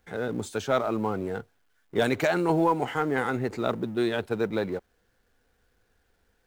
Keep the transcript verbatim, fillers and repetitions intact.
مستشار ألمانيا، يعني كأنه هو محامي عن هتلر بده يعتذر لليهود.